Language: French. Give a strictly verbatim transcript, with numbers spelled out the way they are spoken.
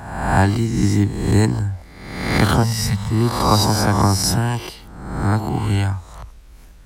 Allée des Ébènes, quatre-vingt-dix-sept mille trois cent cinquante-cinq Macouria.